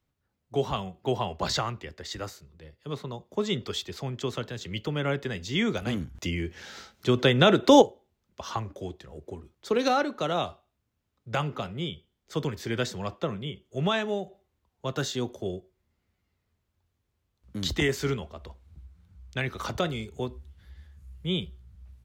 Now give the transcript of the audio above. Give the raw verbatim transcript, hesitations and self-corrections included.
ご飯、ご飯をバシャーンってやったりしだすので、やっぱその個人として尊重されてないし認められてない、自由がないっていう状態になると、やっぱ反抗っていうのは起こる。それがあるからダンカンに外に連れ出してもらったのに、お前も私をこう規定するのかと、うん、何か型にをに